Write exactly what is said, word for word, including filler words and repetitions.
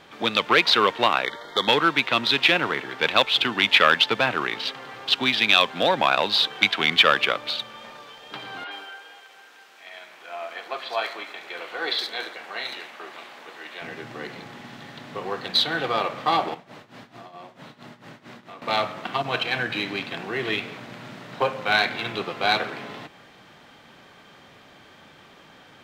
When the brakes are applied, the motor becomes a generator that helps to recharge the batteries, squeezing out more miles between charge-ups. And uh, it looks like we can get a very significant range improvement with regenerative braking, but we're concerned about a problem, uh, about how much energy we can really put back into the battery.